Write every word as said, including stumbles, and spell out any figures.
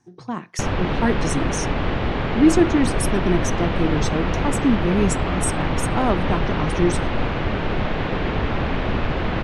plaques, and heart disease. Researchers spent the next decade or so testing various aspects of Doctor Oster's